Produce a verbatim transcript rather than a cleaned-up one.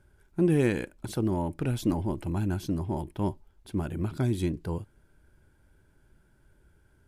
でそのプラスの方とマイナスの方と、つまり魔界人と